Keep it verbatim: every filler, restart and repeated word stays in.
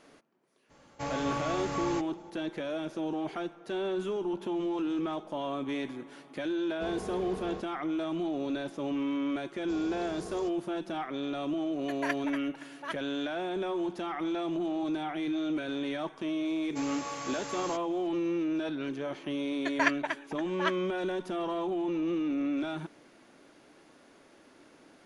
ألهاكم التكاثر حتى زرتم المقابر كلا سوف تعلمون ثم كلا سوف تعلمون كلا لو تعلمون علم اليقين لترون الجحيم ثم لترونها